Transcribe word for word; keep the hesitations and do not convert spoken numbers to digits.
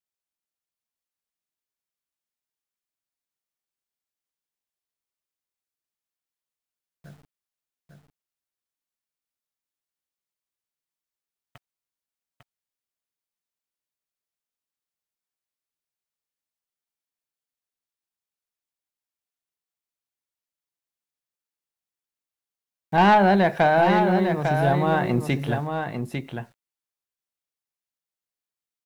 Ah, dale, acá hay Ah, uno dale, mismo, se acá hay uno llama mismo, se Encicla. llama Encicla.